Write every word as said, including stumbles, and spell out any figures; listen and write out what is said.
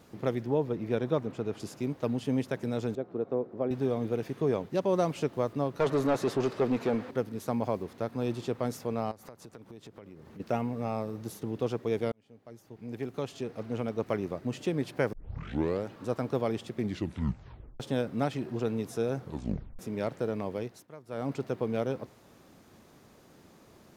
prawidłowe i wiarygodne przede wszystkim, to musimy mieć takie narzędzia, które to walidują i weryfikują. Ja podam przykład. No, każdy z nas jest użytkownikiem pewnie samochodów, tak? No, jedziecie Państwo na stację, tankujecie paliwo i tam na dystrybutorze pojawiają się Państwu wielkości odmierzonego paliwa. Musicie mieć pewność, że zatankowaliście pięćdziesiąt litrów. Właśnie nasi urzędnicy z miar terenowej sprawdzają, czy te pomiary